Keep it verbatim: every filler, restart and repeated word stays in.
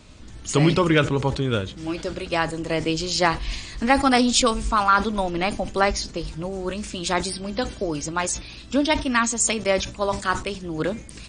Então, certo. Muito obrigado pela oportunidade. Muito obrigada, André, desde já. André, quando a gente ouve falar do nome, né, Complexo Ternura, enfim, já diz muita coisa, mas de onde é que nasce essa ideia de colocar ternura